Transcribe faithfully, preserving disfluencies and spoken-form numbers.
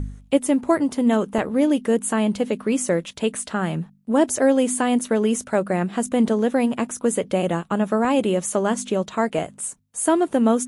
It's important to note that really good scientific research takes time. Webb's early science release program has been delivering exquisite data on a variety of celestial targets. Some of the most